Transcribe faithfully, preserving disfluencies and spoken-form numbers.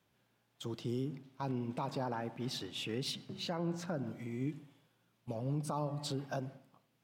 主题和大家来彼此学习，相称于蒙召之恩。